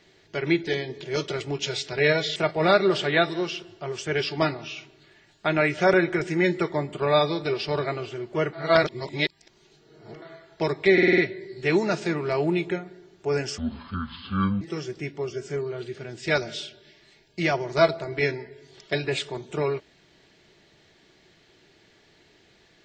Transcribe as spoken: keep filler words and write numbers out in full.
Permite, entre otras muchas tareas, extrapolar los hallazgos a los seres humanos, analizar el crecimiento controlado de los órganos del cuerpo, por qué de una célula única pueden surgir cientos de tipos de células diferenciadas y abordar también el descontrol